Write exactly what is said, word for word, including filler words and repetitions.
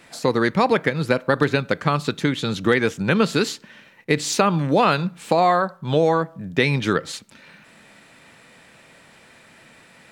So the Republicans that represent the Constitution's greatest nemesis, it's someone far more dangerous.